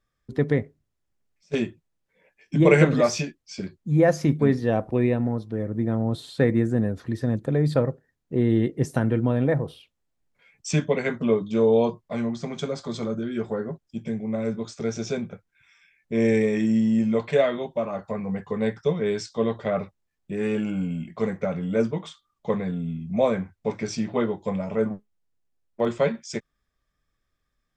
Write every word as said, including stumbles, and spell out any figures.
U T P. Sí. Y Y por ejemplo, entonces, así, sí. y así Mm. pues ya podíamos ver, digamos, series de Netflix en el televisor, eh, estando el modem lejos. Sí, por ejemplo, yo, a mí me gustan mucho las consolas de videojuego y tengo una Xbox trescientos sesenta. Eh, y lo que hago para cuando me conecto es colocar el, conectar el Xbox con el modem, porque si juego con la red Wi-Fi, se